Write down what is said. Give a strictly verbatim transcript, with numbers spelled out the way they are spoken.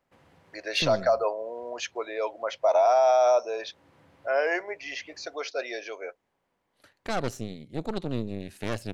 e deixar Sim. cada um escolher algumas paradas. Aí me diz, o que, que você gostaria de ouvir? Cara, assim, eu quando eu tô em festa,